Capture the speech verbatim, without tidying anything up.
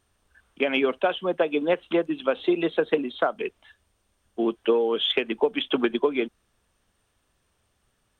για να γιορτάσουμε τα γενέθλια της βασίλισσας Ελισάβετ, που το σχετικό πιστοποιητικό